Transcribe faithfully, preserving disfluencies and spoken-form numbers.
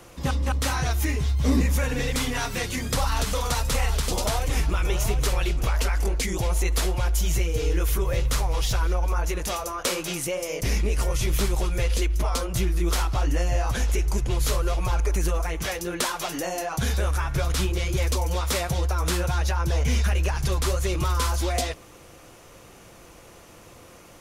T'as la fille, ils veulent m'éliminer avec une balle dans la tête. Ma mix est dans les bacs, la concurrence est traumatisée. Le flow est tranche, anormal, j'ai le talent aiguisé. Négro, j'ai voulu remettre les pendules du rap à l'heure. T'écoutes mon son normal, que tes oreilles prennent de la valeur. Un rappeur guinéen comme moi, faire autant verra jamais. Arigato gozaimasu, ouais.